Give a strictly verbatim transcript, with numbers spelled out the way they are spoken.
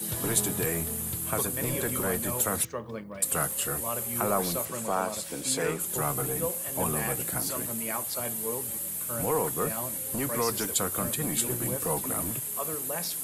Greece today has an integrated transport structure, allowing for fast and safe traveling all over the country. Moreover, new projects are continuously being programmed